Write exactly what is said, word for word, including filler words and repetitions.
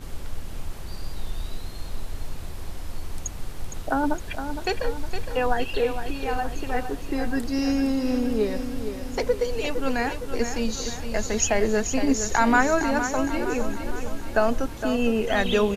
Uhum, uhum. Eu achei que ela tivesse sido de... Sempre tem livro, né? Esses, essas séries assim, a maioria são de livro. Tanto que é, deu